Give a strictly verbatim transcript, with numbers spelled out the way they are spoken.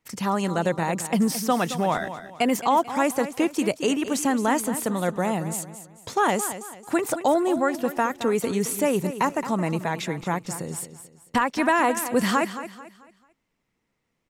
Italian leather bags, and so much more. And is all priced at fifty to eighty percent less than similar brands. Plus, Quince only works with factories that use safe and ethical manufacturing practices. Pack your bags with high...